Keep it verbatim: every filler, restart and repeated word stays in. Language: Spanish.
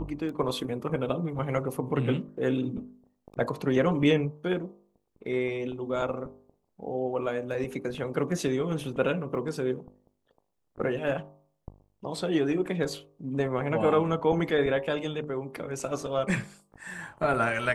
poquito de conocimiento general, me imagino que fue porque el, Ujú. el- la construyeron bien, pero eh, el lugar o la, la edificación creo que se dio en su terreno, creo que se dio. Pero ya, ya. No sé, yo digo que es eso. Me imagino que habrá Wow. una cómica y dirá que alguien le pegó un cabezazo a... Ah, la, la